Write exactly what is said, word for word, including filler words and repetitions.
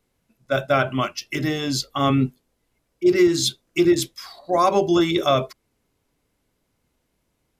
that that much. It is um, it is it is probably uh,